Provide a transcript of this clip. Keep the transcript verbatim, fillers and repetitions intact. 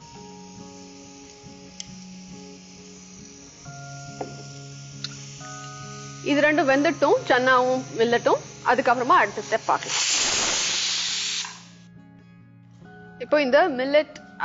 இது ரெண்டும் வெந்துட்டும், சன்னாவும் வெல்லட்டும். அதுக்கப்புறமா அடுத்த ஸ்டெப் பார்க்கலாம். இப்போ இந்த மில்லட்